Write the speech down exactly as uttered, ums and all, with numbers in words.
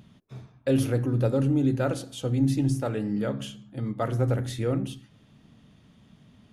Els reclutadors militars sovint s'instal·len llocs en parcs d'atraccions